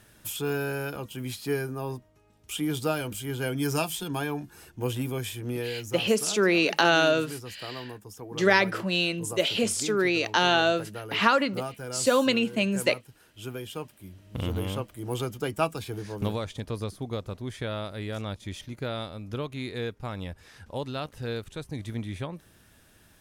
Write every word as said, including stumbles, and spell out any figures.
Oczywiście, no, przyjeżdżają, przyjeżdżają. Nie zawsze mają możliwość mnie zastać. The history of drag queens, the history of how did so many things that żywej szopki, żywej mhm. szopki. Może tutaj tata się wypowie. No właśnie, to zasługa tatusia Jana Cieślika. Drogi panie, od lat wczesnych dziewięćdziesiątych